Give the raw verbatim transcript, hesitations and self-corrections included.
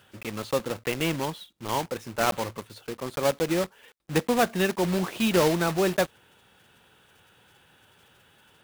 que nosotros tenemos, ¿no? Presentada por los profesores del conservatorio, después va a tener como un giro o una vuelta